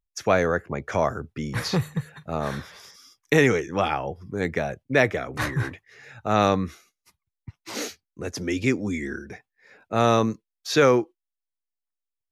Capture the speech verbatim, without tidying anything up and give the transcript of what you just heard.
That's why I wrecked my car. Bees. um, anyway, wow, that got that got weird. Um, let's make it weird. Um, so